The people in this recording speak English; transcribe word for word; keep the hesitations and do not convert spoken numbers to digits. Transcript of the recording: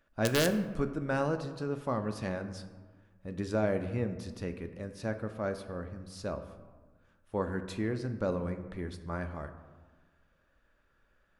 I then put the mallet into the farmer's hands, and desired him to take it and sacrifice her himself, for her tears and bellowing pierced my heart.